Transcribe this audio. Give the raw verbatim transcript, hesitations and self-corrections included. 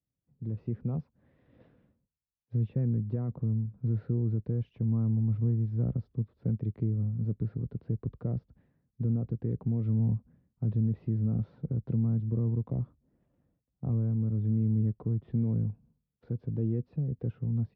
для всіх нас. Звичайно, дякуємо ЗСУ за те, що маємо можливість зараз тут в центрі Києва записувати цей подкаст, донатити як можемо, адже не всі з нас тримають зброю в руках. Але ми розуміємо, якою ціною все це дається, і те, що у нас